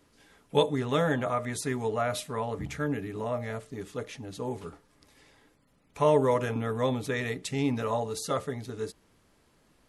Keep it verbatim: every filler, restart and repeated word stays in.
What we learned, obviously, will last for all of eternity, long after the affliction is over. Paul wrote in Romans eight eighteen that all the sufferings of this